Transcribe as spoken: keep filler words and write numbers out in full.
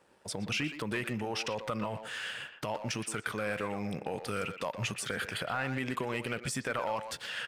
also unterschreibt und irgendwo steht dann noch Datenschutzerklärung oder datenschutzrechtliche Einwilligung, irgendetwas in dieser Art.